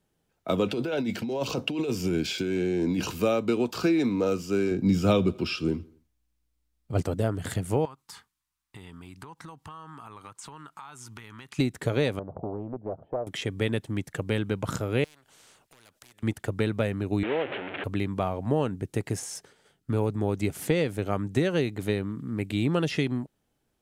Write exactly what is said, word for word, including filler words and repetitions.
אבל אתה יודע, אני כמו החתול הזה שנכווה ברותחים, אז נזהר בפושרים. אבל אתה יודע, מחוות מעידות לא פעם על רצון אז באמת להתקרב. אנחנו רואים את זה עכשיו כשבנט מתקבל בבחריין, או לפיד מתקבל באמירויות, מתקבלים בארמון, בטקס מאוד מאוד יפה ורם דרג, ומגיעים אנשים